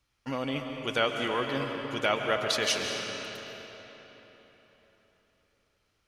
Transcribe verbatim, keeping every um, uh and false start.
Harmony without the organ, without repetition.